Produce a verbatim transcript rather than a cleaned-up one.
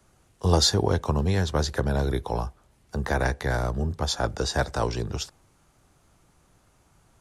La seua economia és bàsicament agrícola, encara que amb un passat de cert auge industrial.